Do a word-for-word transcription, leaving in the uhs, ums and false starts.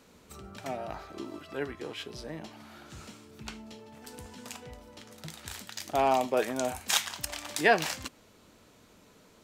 Uh, ooh, there we go, Shazam. Um, but, you know, yeah.